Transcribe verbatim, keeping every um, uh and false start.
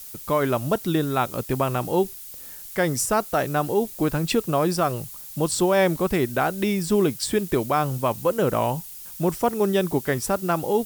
coi là mất liên lạc ở tiểu bang Nam Úc. Cảnh sát tại Nam Úc cuối tháng trước nói rằng một số em có thể đã đi du lịch xuyên tiểu bang và vẫn ở đó. Một phát ngôn nhân của cảnh sát Nam Úc